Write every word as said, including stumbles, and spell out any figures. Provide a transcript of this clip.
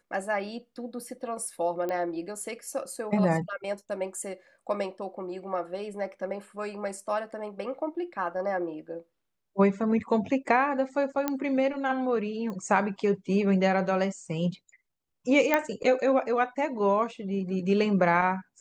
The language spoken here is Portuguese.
Mas aí tudo se transforma, né, amiga? Eu sei que seu, seu Verdade. relacionamento também, que você comentou comigo uma vez, né, que também foi uma história também bem complicada, né, amiga? Foi, foi muito complicado. Foi, foi um primeiro namorinho, sabe, que eu tive, eu ainda era adolescente. E, e, assim, eu, eu, eu até gosto de, de, de lembrar,